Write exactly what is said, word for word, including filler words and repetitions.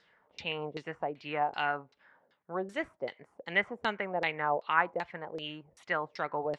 change is this idea of resistance. And this is something that I know I definitely still struggle with